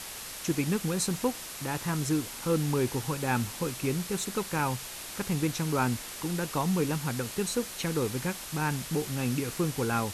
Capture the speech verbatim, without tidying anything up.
Chủ tịch nước Nguyễn Xuân Phúc đã tham dự hơn mười cuộc hội đàm, hội kiến, tiếp xúc cấp cao. Các thành viên trong đoàn cũng đã có mười lăm hoạt động tiếp xúc, trao đổi với các ban, bộ ngành địa phương của Lào.